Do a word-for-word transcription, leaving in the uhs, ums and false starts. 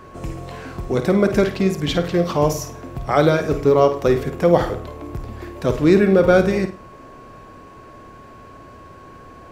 وتم التركيز بشكل خاص على اضطراب طيف التوحد، تطوير المبادئ